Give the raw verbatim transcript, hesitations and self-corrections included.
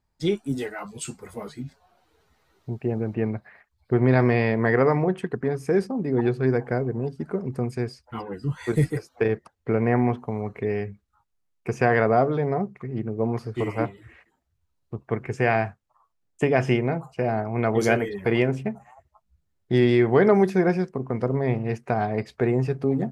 ¿sí? Y llegamos súper fácil. Entiendo, entiendo. Pues mira, me, me agrada mucho que pienses eso. Digo, yo soy de acá, de México, entonces, Ah, bueno. pues, este, planeamos como que, que sea agradable, ¿no? Que- y nos vamos a esforzar, Sí, pues, porque sea, siga así, ¿no? Sea una bu- esa es gran la idea. experiencia. Y bueno, muchas gracias por contarme esta experiencia tuya.